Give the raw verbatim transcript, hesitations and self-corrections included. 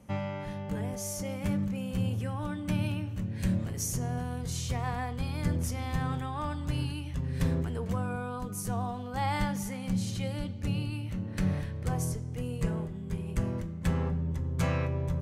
Blessed be your name when the sun's shining down on me, when the world's all as it should be. Blessed be your name.